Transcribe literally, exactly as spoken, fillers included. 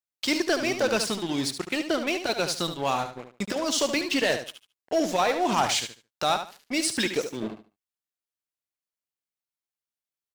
que ele também está gastando luz, porque ele também está gastando água. Então eu sou bem direto. Ou vai ou racha, tá? Me explica.